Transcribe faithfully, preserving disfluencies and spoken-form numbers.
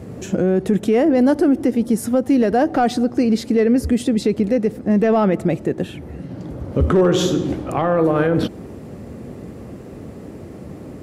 Türkiye ve NATO müttefiki sıfatıyla da karşılıklı ilişkilerimiz güçlü bir şekilde de devam etmektedir. Of course, our alliance